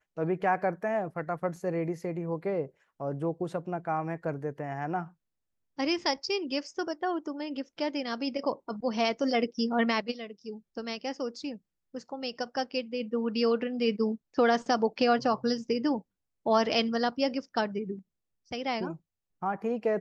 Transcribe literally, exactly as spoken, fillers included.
तो अभी क्या करते हैं, फटाफट से रेडी सेडी होके और जो कुछ अपना काम है कर देते हैं, है ना। अरे सचिन, गिफ्ट तो बताओ, तुम्हें गिफ्ट क्या देना? अभी देखो, अब वो है तो लड़की और मैं भी लड़की हूँ, तो मैं क्या सोच रही हूँ, उसको मेकअप का किट दे दूँ, डिओड्रेंट दे दूँ, थोड़ा सा बुके और चॉकलेट्स दे दूँ, और एनवलप या गिफ्ट कार्ड दे दूँ। सही रहेगा? ठीक। हाँ ठीक है,